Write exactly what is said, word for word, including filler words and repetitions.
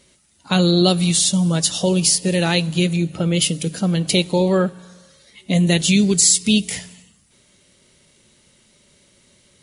I love you so much. Holy Spirit, I give you permission to come and take over, and that you would speak